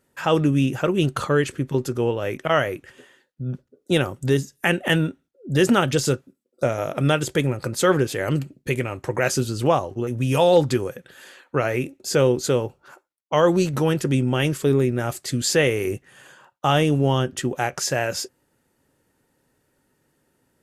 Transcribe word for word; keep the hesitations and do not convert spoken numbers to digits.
how do we how do we encourage people to go like, all right, you know, this and and this is not just a uh, I'm not just picking on conservatives here. I'm picking on progressives as well. Like we all do it, right? So so are we going to be mindful enough to say, I want to access